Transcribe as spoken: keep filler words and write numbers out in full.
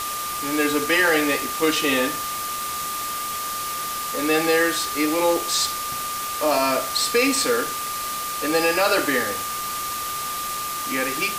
And then there's a bearing that you push in. And then there's a little uh, spacer, and then another bearing. You got a heat